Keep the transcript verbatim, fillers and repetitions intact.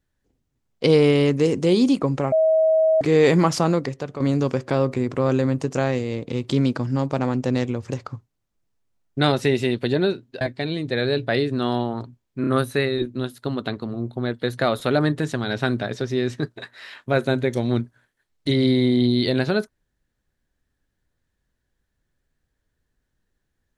Eh, de, de ir y comprar, que es más sano que estar comiendo pescado que probablemente trae eh, químicos, ¿no? Para mantenerlo fresco. No, sí, sí, pues yo no, acá en el interior del país no, no sé, no es como tan común comer pescado, solamente en Semana Santa, eso sí es bastante común. Y en las zonas